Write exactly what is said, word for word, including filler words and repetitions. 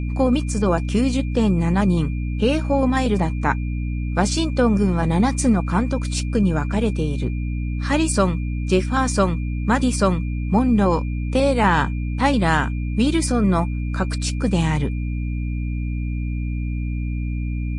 口密度は きゅうじゅってんななにん、平方マイルだった。ワシントン郡はななつの監督地区に分かれている。ハリソン、ジェファーソン、マディソン、モンロー、テイラー、タイラー、ウィルソンの各地区である。